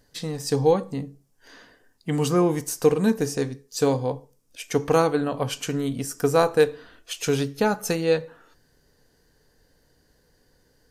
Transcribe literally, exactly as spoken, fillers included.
сьогодні і, можливо, відсторонитися від цього, що правильно, а що ні, і сказати, що життя – це є